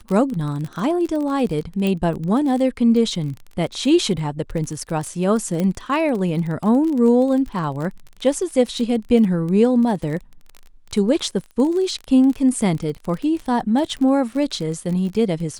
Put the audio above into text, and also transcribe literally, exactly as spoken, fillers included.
Grognon, highly delighted, made but one other condition, that she should have the Princess Graciosa entirely in her own rule and power, just as if she had been her real mother, to which the foolish king consented, for he thought much more of riches than he did of his